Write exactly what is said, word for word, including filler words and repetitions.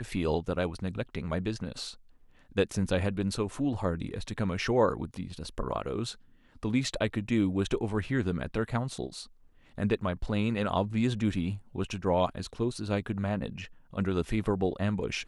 feel that I was neglecting my business, that since I had been so foolhardy as to come ashore with these desperadoes, the least I could do was to overhear them at their councils, and that my plain and obvious duty was to draw as close as I could manage under the favorable ambush